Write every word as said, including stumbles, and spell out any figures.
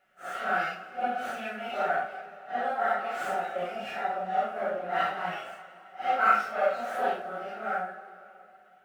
They can travel no further that night. They must go to sleep when they learn.